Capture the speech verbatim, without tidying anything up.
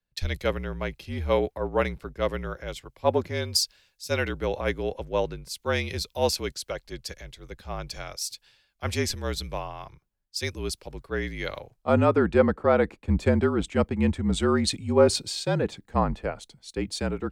Lieutenant Governor Mike Kehoe are running for governor as Republicans. Senator Bill Eigel of Weldon Spring is also expected to enter the contest. I'm Jason Rosenbaum, Saint Louis Public Radio. Another Democratic contender is jumping into Missouri's U S Senate contest. State Senator